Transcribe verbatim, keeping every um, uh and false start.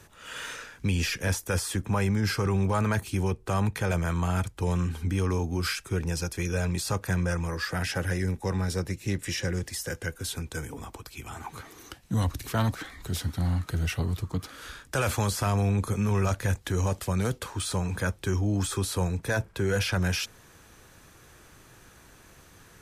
Mi is ezt tesszük mai műsorunkban. Meghívottam Kelemen Márton, biológus, környezetvédelmi szakember, Marosvásárhelyi önkormányzati képviselő. Tisztelettel köszöntöm, jó napot kívánok! Jó napot kívánok, köszöntöm a kedves hallgatókat. Telefonszámunk nulla kettő hatvanöt huszonkettő húsz huszonkettő, es em es